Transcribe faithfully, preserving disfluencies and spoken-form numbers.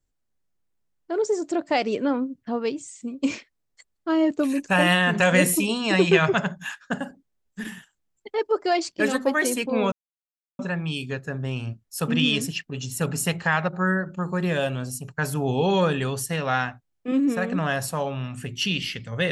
Eu não sei se eu trocaria. Não, talvez sim. Ai, eu tô muito Ah, confusa. talvez sim, aí, ó. É porque eu acho que Eu já não foi conversei com tempo. outra amiga também sobre Uhum, isso, tipo, de ser obcecada por, por coreanos, assim, por causa do olho, ou sei lá. Será que uhum. não é só um fetiche, talvez?